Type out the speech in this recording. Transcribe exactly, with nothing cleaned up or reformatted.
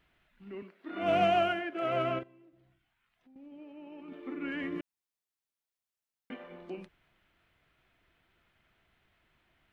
Nun Freude und bringen und